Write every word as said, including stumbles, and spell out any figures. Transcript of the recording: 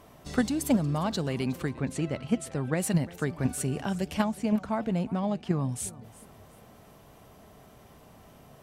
producing a modulating frequency that hits the resonant frequency of the calcium carbonate molecules.